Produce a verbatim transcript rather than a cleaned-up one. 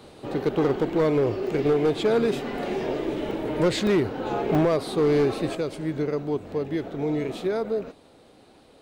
которые по плану предназначались. Вошли массовые сейчас виды работ по объектам универсиады.